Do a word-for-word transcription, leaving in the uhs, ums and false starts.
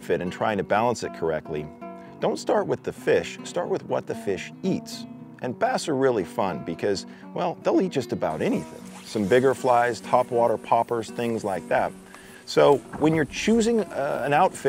fit and trying to balance it correctly, don't start with the fish, start with what the fish eats. And bass are really fun because, well, they'll eat just about anything. Some bigger flies, topwater poppers, things like that. So when you're choosing uh, an outfit,